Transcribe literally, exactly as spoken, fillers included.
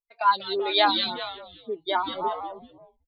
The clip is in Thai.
การรู้หรือยังหยุดยาว